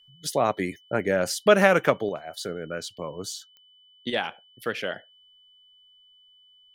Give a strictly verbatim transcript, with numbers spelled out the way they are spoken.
sloppy, I guess, but had a couple laughs in it, I suppose. Yeah, for sure.